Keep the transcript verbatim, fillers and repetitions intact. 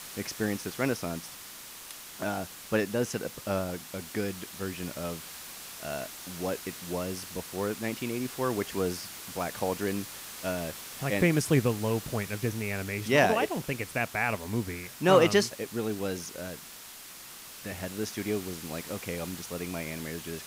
experience this Renaissance. Uh, but it does set up uh, a good version of uh, what it was before nineteen eighty-four, which was Black Cauldron. Uh, like famously the low point of Disney animation. Yeah, Although I don't think it's that bad of a movie. No, um, it just it really was. Uh, the head of the studio was like, okay, I'm just letting my animators do this